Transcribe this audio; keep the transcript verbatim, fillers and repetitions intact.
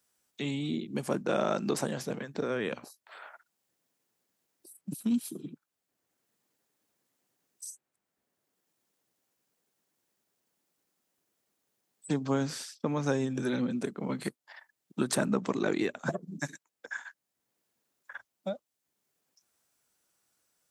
Y me faltan dos años también todavía. Ujú. Sí, pues estamos ahí literalmente como que luchando por la vida.